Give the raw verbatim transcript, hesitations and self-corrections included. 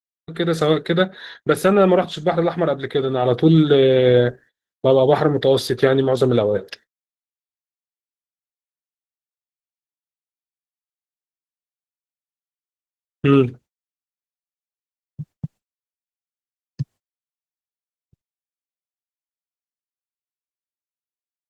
كده سواء كده. بس انا ما رحتش البحر الاحمر قبل كده، انا على طول آه، ببقى بحر متوسط يعني معظم الاوقات. امم.